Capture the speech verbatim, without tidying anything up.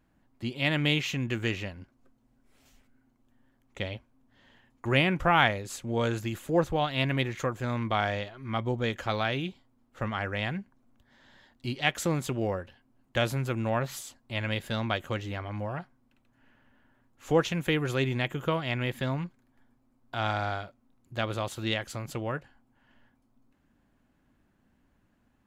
The animation division. Okay. Grand prize was the fourth wall animated short film by Mahbub Khalai from Iran. The Excellence Award, Dozens of Norths anime film by Koji Yamamura. Fortune Favors Lady Nekuko anime film. Uh, that was also the Excellence Award.